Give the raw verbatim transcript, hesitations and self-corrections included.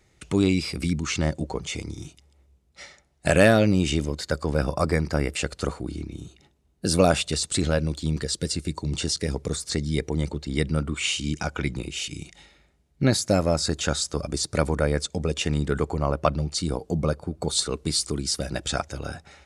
po jejich výbušné ukončení. Reálný život takového agenta je však trochu jiný. Zvláště s přihlédnutím ke specifikům českého prostředí je poněkud jednodušší a klidnější. Nestává se často, aby zpravodajec oblečený do dokonale padnoucího obleku kosil pistolí své nepřátele.